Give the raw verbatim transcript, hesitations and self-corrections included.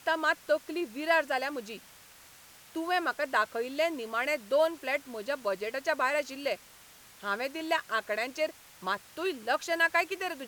आत्तां मात तकली विरार जाल्या म्हजी. तुवें म्हाका दाखयिल्ले निमाणे दोन फ्लॅट म्हज्या बजेटाच्या भायर आशिल्ले. हांवें दिल्ल्या आंकड्यांचेर मात्तूय लक्ष ना काय कितें रे तुजें?